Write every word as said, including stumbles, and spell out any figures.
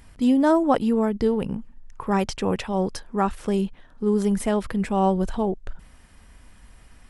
"Do you know what you are doing?" cried George Holt, roughly, losing self-control with hope.